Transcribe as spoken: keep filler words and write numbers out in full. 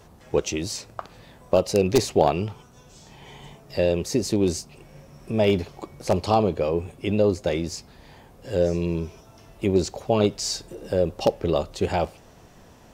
watches, but um, this one, um, since it was made some time ago, in those days um, it was quite uh, popular to have